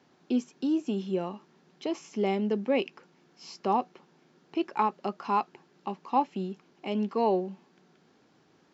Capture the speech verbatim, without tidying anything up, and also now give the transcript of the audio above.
It's easy here, just slam the brake, stop, pick up A cup of coffee and go